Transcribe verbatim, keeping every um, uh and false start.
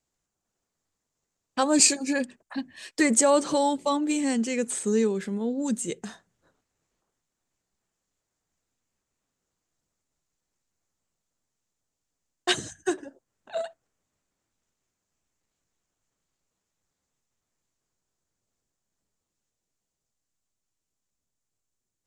他们是不是对“交通方便”这个词有什么误解？